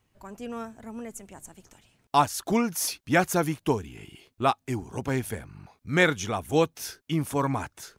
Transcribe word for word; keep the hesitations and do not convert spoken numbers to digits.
Continuă, rămâneți în Piața Victoriei. Asculți Piața Victoriei la Europa F M. Mergi la vot informat.